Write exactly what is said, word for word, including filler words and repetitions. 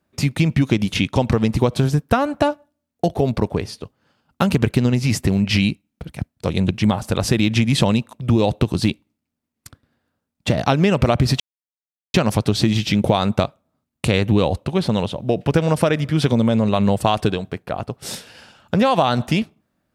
in più che dici compro ventiquattrocentosettanta o compro questo, anche perché non esiste un G, perché togliendo G Master, la serie G di Sony due punto otto così, cioè almeno per la P S cinque hanno fatto il sedici cinquanta che è due punto otto, questo non lo so, boh, potevano fare di più, secondo me non l'hanno fatto ed è un peccato. Andiamo avanti.